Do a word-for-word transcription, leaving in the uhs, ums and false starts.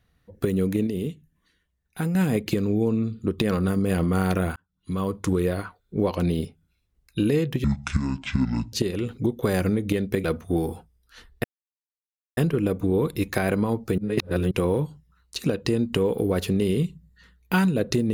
openjogi ni anga i kin wun lutinona me amara ma otweya woko ni lee ducu acel gukwero ni gin pe labwor ento labwor i kare ma openjo to ci latin to owacho ni an latin